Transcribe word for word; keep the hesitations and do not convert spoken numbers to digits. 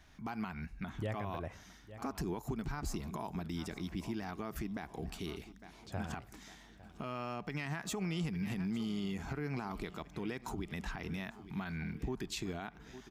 บ้านมันนะก็ก็ถือว่าคุณภาพเสียงก็ออกมาดีจาก อี พี ที่แล้วก็ฟีดแบ็กโอเคนะครับเออเป็นไงฮะช่วงนี้เห็นเห็นมีเรื่องราวเกี่ยวกับตัวเลขโควิดในไทยเนี่ยมันผู้ติดเชื้อ